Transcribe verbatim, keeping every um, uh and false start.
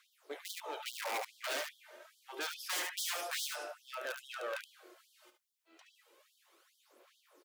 we do it, right? We'll do the same stuff that the other.